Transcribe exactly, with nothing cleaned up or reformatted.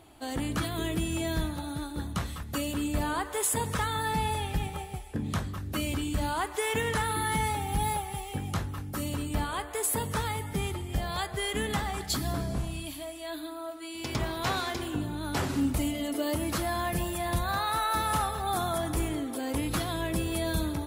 पर जानिया तेरी याद सताए, तेरी याद रुलाए, तेरी याद सताए, तेरी याद रुलाए, छाई है यहाँ वीरानिया। दिल भर जानिया, दिल भर जानिया।